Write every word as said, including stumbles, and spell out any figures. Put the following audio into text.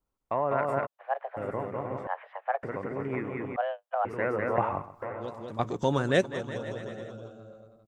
اه لا سافرت طيران، سافرت قانوني ولا رسالة بصراحة. دلوقتي انت معاك اقامه هناك ولا؟